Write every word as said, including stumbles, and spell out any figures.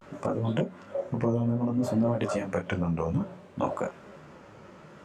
അപ്പം അതുകൊണ്ട് മുപ്പത് തവണ നിങ്ങളൊന്ന് സ്വന്തമായിട്ട് ചെയ്യാൻ പറ്റുന്നുണ്ടോ എന്ന് നോക്കുക.